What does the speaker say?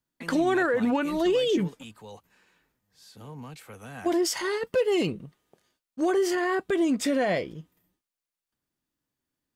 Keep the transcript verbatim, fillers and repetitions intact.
a corner and wouldn't leave. Equal. So much for that. What is happening? What is happening today?